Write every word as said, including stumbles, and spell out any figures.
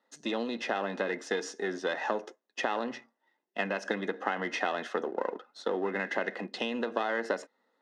The only challenge that exists is a health challenge, and that's going to be the primary challenge for the world. So we're going to try to contain the virus. That's